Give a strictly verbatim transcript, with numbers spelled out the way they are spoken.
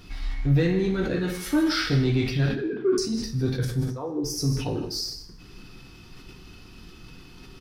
Wenn jemand eine vollständige Kernlinie zieht, wird er vom Saulus zum Paulus.